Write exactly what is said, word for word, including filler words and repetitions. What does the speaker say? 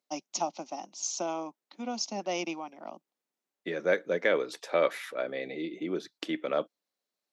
like tough events. So kudos to the eighty-one year old. Yeah, that that guy was tough. I mean, he he was keeping up